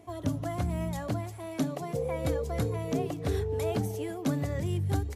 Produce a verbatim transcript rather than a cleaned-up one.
What away, away, away, away makes you wanna leave your